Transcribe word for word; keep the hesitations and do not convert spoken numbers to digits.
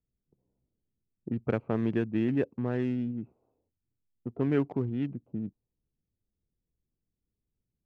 e pra família dele, mas eu tô meio corrido que